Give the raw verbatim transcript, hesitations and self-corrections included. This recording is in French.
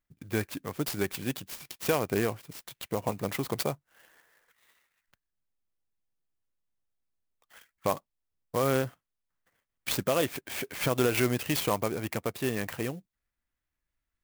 des acti- en fait, c'est des activités qui, te qui te servent d'ailleurs. Tu tu peux apprendre plein de choses comme ça. Enfin, ouais, ouais. Puis c'est pareil, f- f- faire de la géométrie sur un pa- avec un papier et un crayon,